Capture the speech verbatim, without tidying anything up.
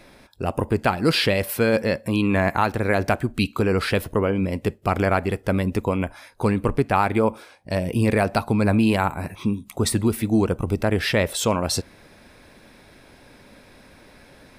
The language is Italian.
la proprietà e lo chef. Eh, in altre realtà più piccole lo chef probabilmente parlerà direttamente con, con il proprietario. Eh, in realtà come la mia, eh, queste due figure, proprietario e chef, sono la stessa.